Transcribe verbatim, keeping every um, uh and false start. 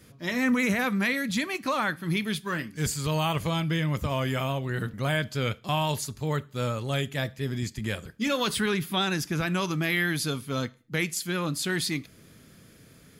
And we have Mayor Jimmy Clark from Heber Springs. This is a lot of fun being with all y'all. We're glad to all support the lake activities together. You know what's really fun is because I know the mayors of uh, Batesville and Searcy and